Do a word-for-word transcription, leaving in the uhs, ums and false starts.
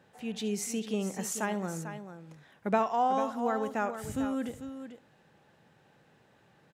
refugees seeking asylum, or about all who are without food